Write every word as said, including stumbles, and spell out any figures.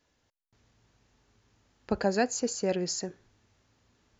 показать все сервисы